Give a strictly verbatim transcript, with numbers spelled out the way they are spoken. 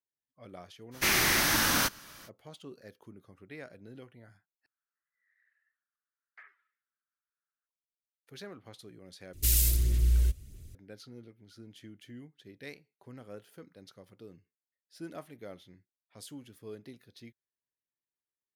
og Lars Jonas, der påstod at kunne konkludere, at nedlukninger... For eksempel påstod Jonas her, at den danske nedlukning siden tyve tyve til i dag kun har reddet fem danskere fra døden. Siden offentliggørelsen har studiet fået en del kritik